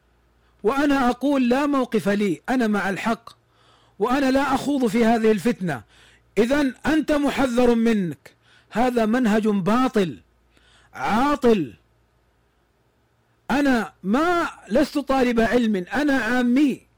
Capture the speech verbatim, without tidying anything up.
وأنا أقول لا موقف لي، أنا مع الحق وأنا لا أخوض في هذه الفتنة. إذن أنت محذر منك، هذا منهج باطل عاطل. أنا ما لست طالب علم، أنا عامي،